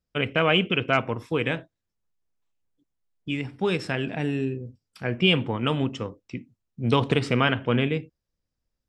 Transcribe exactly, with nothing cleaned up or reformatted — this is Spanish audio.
Ahora, estaba ahí, pero estaba por fuera. Y después, al, al, al tiempo, no mucho, ti- dos, tres semanas, ponele,